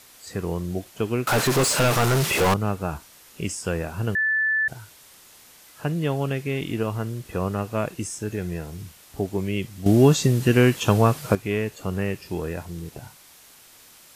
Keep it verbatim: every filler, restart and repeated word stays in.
새로운 목적을 가지고 살아가는 변화가 있어야 하는 것입니다. 한 영혼에게 이러한 변화가 있으려면 복음이 무엇인지를 정확하게 전해 주어야 합니다.